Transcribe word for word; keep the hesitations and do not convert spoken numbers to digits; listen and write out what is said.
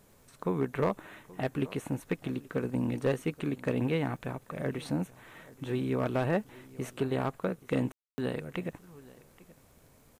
को withdraw applications पे click कर देंगे। जैसे क्लिक करेंगे यहाँ पे आपका एडिशंस जो ये वाला है इसके लिए आपका कैंसिल हो जाएगा। ठीक है,